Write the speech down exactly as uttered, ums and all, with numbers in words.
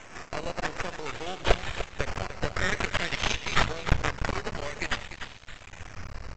along with a couple of bulldogs that the parents are trying to keep me home from the mortgage.